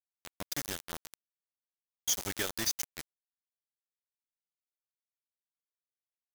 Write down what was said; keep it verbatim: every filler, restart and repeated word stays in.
se regarder